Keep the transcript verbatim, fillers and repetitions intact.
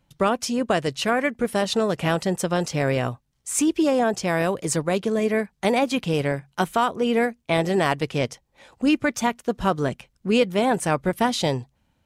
Brought to you by the Chartered Professional Accountants of Ontario. C P A Ontario is a regulator, an educator, a thought leader, and an advocate. We protect the public. We advance our profession.